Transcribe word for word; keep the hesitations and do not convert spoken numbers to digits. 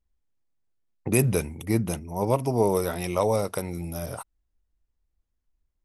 جدا جدا. هو برضه يعني اللي هو كان